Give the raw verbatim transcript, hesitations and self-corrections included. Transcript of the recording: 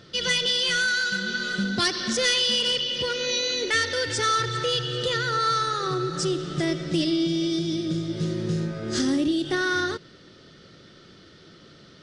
ചിത്തത്തിൽ